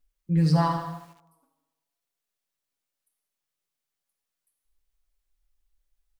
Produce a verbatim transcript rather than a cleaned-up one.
Güzel.